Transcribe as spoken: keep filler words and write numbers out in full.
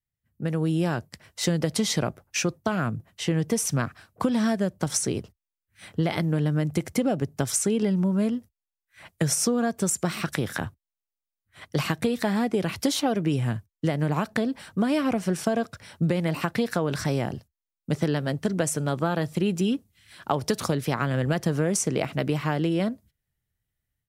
من وياك، شنو دا تشرب، شو الطعم، شنو تسمع، كل هذا التفصيل. لأنه لما تكتبها بالتفصيل الممل الصورة تصبح حقيقة. الحقيقة هذه رح تشعر بيها، لأنه العقل ما يعرف الفرق بين الحقيقة والخيال. مثل لما تلبس النظارة ثري دي أو تدخل في عالم الميتافيرس اللي احنا بيه حاليا،